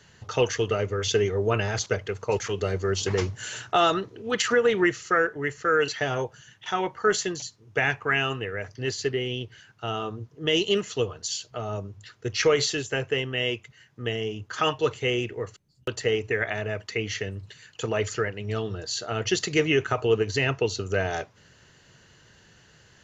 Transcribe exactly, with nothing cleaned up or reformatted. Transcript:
cultural diversity, or one aspect of cultural diversity, um, which really refer, refers how how a person's background, their ethnicity, um, may influence um, the choices that they make, may complicate or facilitate their adaptation to life-threatening illness. Uh, just to give you a couple of examples of that.